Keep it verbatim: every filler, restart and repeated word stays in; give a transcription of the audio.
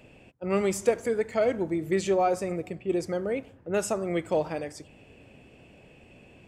And when we step through the code, we'll be visualizing the computer's memory, and that's something we call hand execution.